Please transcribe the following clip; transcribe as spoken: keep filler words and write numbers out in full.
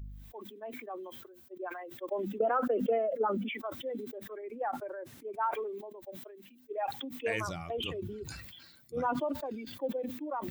pochi mesi dal nostro insediamento. Considerate che l'anticipazione di tesoreria, per spiegarlo in modo comprensibile a tutti, è esatto. una specie di una sorta di scopertura